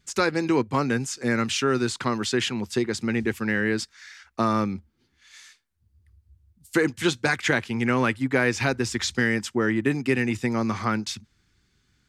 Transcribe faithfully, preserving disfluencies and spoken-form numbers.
let's dive into abundance. And I'm sure this conversation will take us many different areas. Um, just backtracking, you know, like you guys had this experience where you didn't get anything on the hunt.